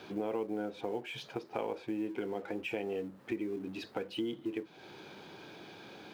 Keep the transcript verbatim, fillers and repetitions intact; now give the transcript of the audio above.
Международное сообщество стало свидетелем окончания периода деспотии и репрессий.